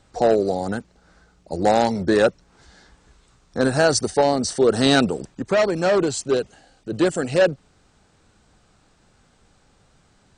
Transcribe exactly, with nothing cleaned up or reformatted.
pole on it, a long bit, and it has the fawn's foot handle. You probably noticed that the different head